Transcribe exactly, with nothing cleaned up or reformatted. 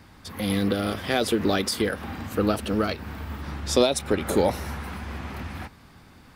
and uh, hazard lights here for left and right. So that's pretty cool.